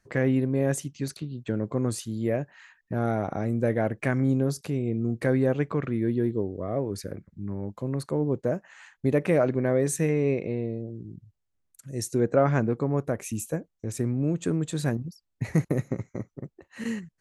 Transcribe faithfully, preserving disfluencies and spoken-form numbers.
toca irme a sitios que yo no conocía, a, a indagar caminos que nunca había recorrido y yo digo, wow, o sea, no conozco Bogotá. Mira que alguna vez eh, em, estuve trabajando como taxista hace muchos, muchos años.